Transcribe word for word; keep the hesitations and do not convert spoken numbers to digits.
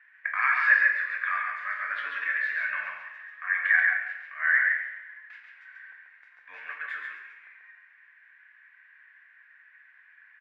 I said that too in the comments. Matter of fact, let's go look at it. See, I know I ain't capping. Alright. Boom, number two.